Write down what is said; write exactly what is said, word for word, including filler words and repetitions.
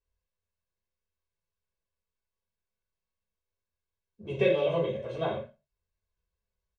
Nintendo de la familia, personal.